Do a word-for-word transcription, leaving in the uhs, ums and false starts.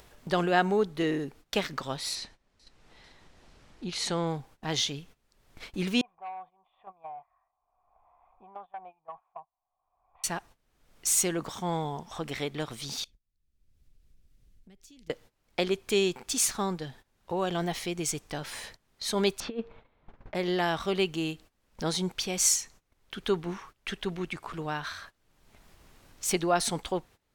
dans le hameau de Kergros. Ils sont âgés. Ils vivent dans une chaumière. Ils n'ont jamais eu d'enfant. Ça, c'est le grand regret de leur vie. Mathilde, elle était tisserande. Oh, elle en a fait des étoffes. Son métier, elle l'a relégué dans une pièce, tout au bout, tout au bout du couloir. Ses doigts sont trop